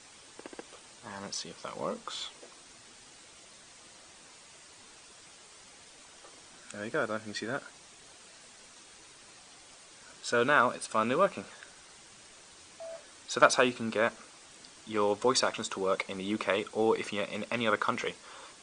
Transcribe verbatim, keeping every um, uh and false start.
And let's see if that works. There you go, I don't know if you can see that. So now it's finally working. So that's how you can get your voice actions to work in the U K, or if you're in any other country.